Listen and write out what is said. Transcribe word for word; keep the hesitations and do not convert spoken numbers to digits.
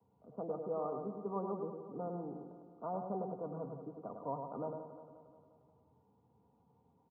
Jag kände att jag, visst det var jobbigt, men nej, jag kände att jag behövde sitta och prata. Men